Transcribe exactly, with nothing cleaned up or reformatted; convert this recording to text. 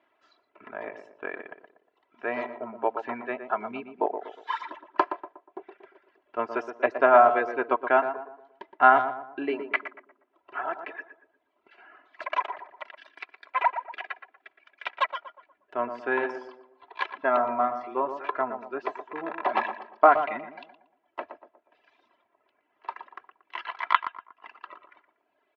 este, de unboxing de Amiibo. Entonces esta vez le toca a Link. Okay. Entonces ya nada más lo sacamos de su empaque.